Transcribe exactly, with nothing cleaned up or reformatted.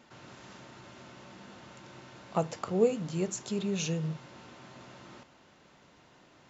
открой детский режим